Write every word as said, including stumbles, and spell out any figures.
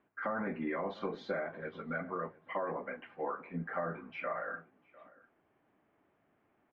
Carnegie also sat as a Member of Parliament for Kincardineshire.